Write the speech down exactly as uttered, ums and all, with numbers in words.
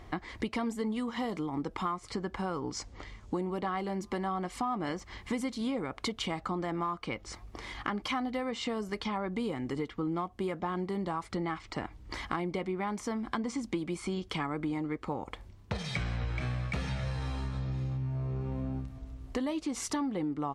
becomes the new hurdle on the path to the poles. Windward Island's banana farmers visit Europe to check on their markets. And Canada assures the Caribbean that it will not be abandoned after NAFTA. I'm Debbie Ransom, and this is B B C Caribbean Report. The latest stumbling block